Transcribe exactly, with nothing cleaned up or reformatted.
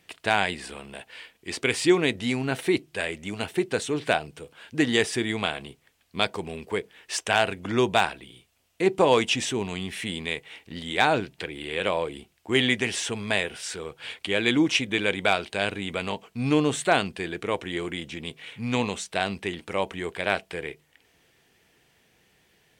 Tyson, espressione di una fetta e di una fetta soltanto degli esseri umani, ma comunque star globali. E poi ci sono infine gli altri eroi, quelli del sommerso, che alle luci della ribalta arrivano nonostante le proprie origini, nonostante il proprio carattere.